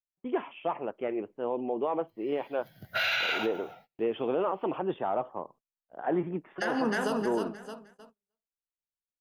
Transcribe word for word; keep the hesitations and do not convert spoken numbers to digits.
تيجي هشرح لك يعني، بس هو الموضوع بس ايه، احنا شغلنا اصلا محدش يعرفها. قال لي تيجي تشتغل بالظبط.